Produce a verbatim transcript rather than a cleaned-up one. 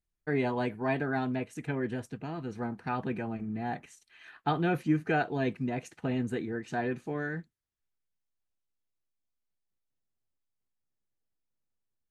area, like right around Mexico or just above, is where I'm probably going next. I don't know if you've got like next plans that you're excited for.